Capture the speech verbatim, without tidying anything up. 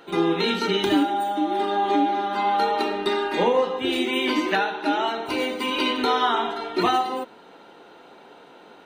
তিরিশ টাকা কেজি মা বাবু